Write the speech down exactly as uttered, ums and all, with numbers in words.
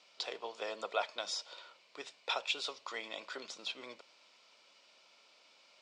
table there in the blackness, with patches of green and crimson swimming